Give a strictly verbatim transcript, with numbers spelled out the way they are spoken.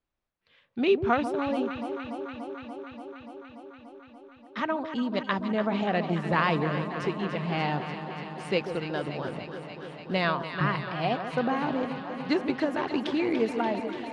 Me personally, I don't even, I've never had a desire to even have sex with another woman. Now, I ask about it just because I be curious, like,